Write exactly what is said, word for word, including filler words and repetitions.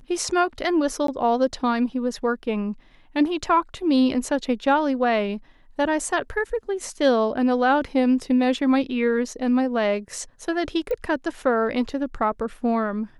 He smoked and whistled all the time he was working, and he talked to me in such a jolly way that I sat perfectly still and allowed him to measure my ears and my legs so that he could cut the fur into the proper form.